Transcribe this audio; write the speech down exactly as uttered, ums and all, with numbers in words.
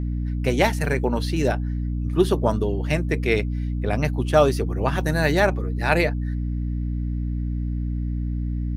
que ya es reconocida, incluso cuando gente que, que la han escuchado dice, pero vas a tener a Yara, pero Yara